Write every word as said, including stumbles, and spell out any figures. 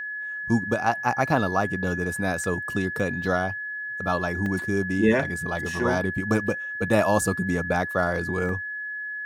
Who but I I I kinda like it though that it's not so clear cut and dry about, like, who it could be, Yeah, like, it's, like, for a sure. variety of people, but but but that also could be a backfire as well.